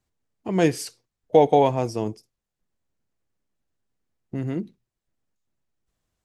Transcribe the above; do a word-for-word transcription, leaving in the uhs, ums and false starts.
Ah, mas qual, qual a razão? Uhum.